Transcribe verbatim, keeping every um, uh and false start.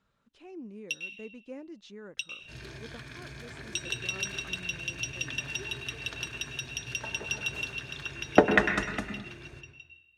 Came near, they began to jeer at her, with the heartlessness of young, unmarried princesses.